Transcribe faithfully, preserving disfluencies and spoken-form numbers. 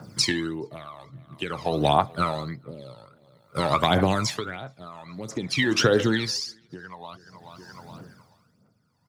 to um, get a whole lot um, uh, of I bonds for that. Um, once again, two-year treasuries, you're going to lock.